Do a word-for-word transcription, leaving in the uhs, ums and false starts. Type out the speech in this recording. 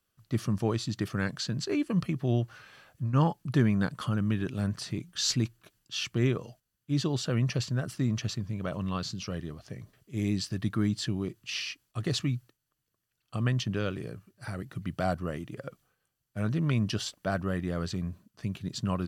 different voices, different accents, even people not doing that kind of mid-Atlantic slick spiel is also interesting. That's the interesting thing about unlicensed radio, I think, is the degree to which, I guess we, I mentioned earlier how it could be bad radio. And I didn't mean just bad radio as in thinking it's not